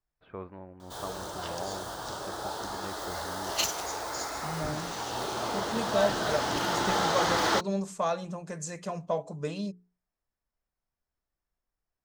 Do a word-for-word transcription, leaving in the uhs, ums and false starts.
Os shows não, não são muito bons, tá tudo meio corrido. É complicado, cara. Tem um bagulho que todo mundo fala, então quer dizer que é um palco bem